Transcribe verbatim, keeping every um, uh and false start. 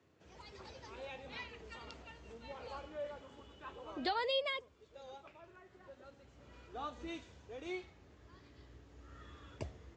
Johnny Nat. Love six. Ready?